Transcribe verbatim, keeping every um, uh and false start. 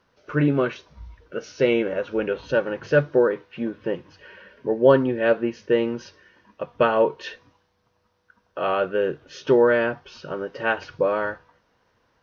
pretty much the same as Windows seven, except for a few things. Number one, you have these things about uh, the store apps on the taskbar.